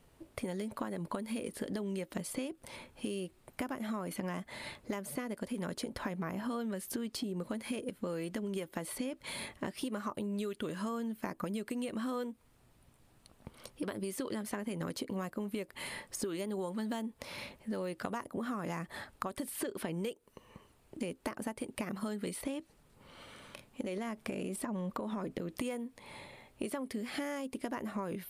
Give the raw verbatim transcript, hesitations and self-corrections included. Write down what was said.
thì nó liên quan đến một quan hệ giữa đồng nghiệp và sếp. Thì các bạn hỏi rằng là làm sao để có thể nói chuyện thoải mái hơn và duy trì một quan hệ với đồng nghiệp và sếp à, khi mà họ nhiều tuổi hơn và có nhiều kinh nghiệm hơn. Thì bạn ví dụ làm sao có thể nói chuyện ngoài công việc, rủ đi ăn uống vân vân. Rồi có bạn cũng hỏi là có thật sự phải nịnh để tạo ra thiện cảm hơn với sếp. Đấy là cái dòng câu hỏi đầu tiên. Cái dòng thứ hai thì các bạn hỏi